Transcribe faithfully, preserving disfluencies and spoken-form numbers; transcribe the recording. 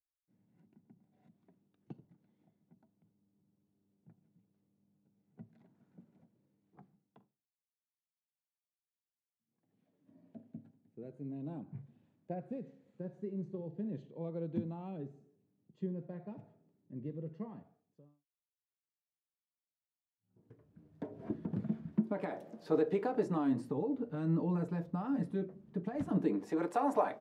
So that's in there now. That's it. That's the install finished. All I've got to do now is tune it back up and give it a try. So okay, so the pickup is now installed, and all that's left now is to, to play something, see what it sounds like.